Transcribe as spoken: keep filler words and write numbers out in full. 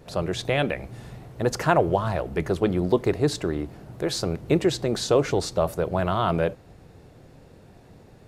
understanding. And it's kind of wild because when you look at history, there's some interesting social stuff that went on that